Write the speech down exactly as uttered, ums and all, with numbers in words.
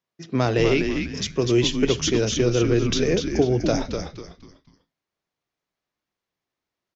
L'àcid maleic es produeix per oxidació del benzè o butà.